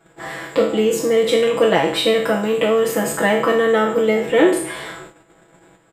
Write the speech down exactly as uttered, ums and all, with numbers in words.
तो प्लीज़ मेरे चैनल को लाइक शेयर कमेंट और सब्सक्राइब करना ना भूलें फ्रेंड्स।